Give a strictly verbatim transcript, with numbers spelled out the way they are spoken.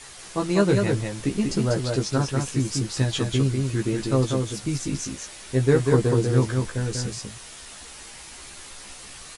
On the other hand, the intellect does not receive substantial gain through the intelligent species, and therefore there is no comparison.